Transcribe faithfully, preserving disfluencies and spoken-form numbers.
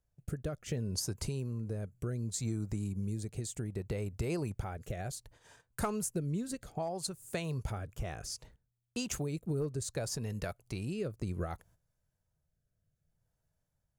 Productions, the team that brings you the Music History Today daily podcast, comes the Music Halls of Fame podcast. Each week, we'll discuss an inductee of the Rock